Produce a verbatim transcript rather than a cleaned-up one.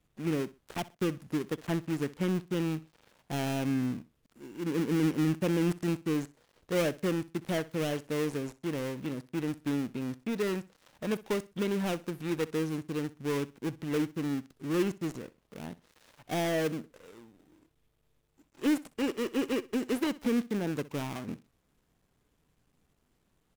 you know, captured the, the country's attention. Um, in, in, in, in some instances, there are attempts to characterize those as, you know, you know, students being being students, and of course, many have the view that those incidents were blatant racism, right? Um, is, is is is there tension on the ground?